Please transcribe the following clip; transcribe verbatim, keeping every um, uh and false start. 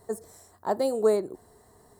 I think when